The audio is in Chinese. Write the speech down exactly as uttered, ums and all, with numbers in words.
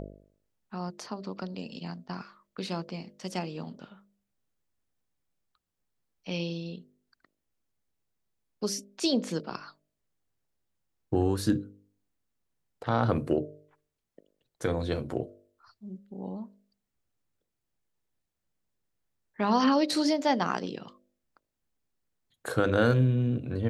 然后差不多跟脸一样大，不需要电，在家里用的。诶，不是镜子吧？不是，它很薄，这个东西很薄。很薄。然后它会出现在哪里哦？可能你会